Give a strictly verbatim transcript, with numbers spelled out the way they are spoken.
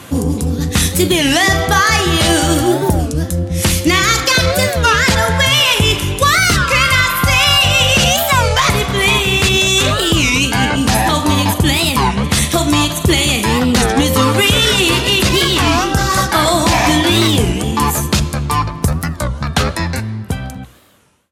To be loved by you. Now I got to find a way. What can I say? Somebody please help me explain. Help me explain this misery. Oh, please.